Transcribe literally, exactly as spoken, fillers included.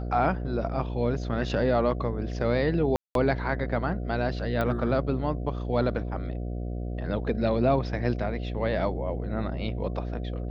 لا لا خالص، ملهاش اي علاقة بالسوائل. واقول لك حاجة كمان، ملهاش اي علاقة لا مم. بالمطبخ ولا بالحمام. يعني لو كده، لو لو سهلت عليك شوية، او او ان انا ايه وضحت لك شوية.